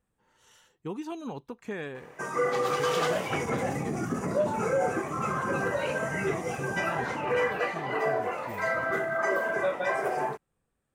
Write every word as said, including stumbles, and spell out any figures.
여기서는 어떻게